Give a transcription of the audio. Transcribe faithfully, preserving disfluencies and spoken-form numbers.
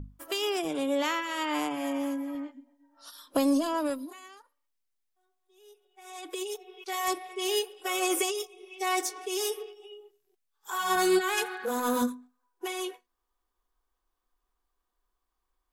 feel alive when you're around me, baby. Drive me crazy, touch me all night long. Make